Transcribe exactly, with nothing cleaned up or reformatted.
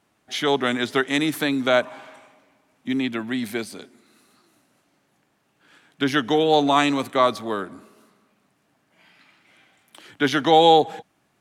children, is there anything that you need to revisit? Does your goal align with God's word? Does your goal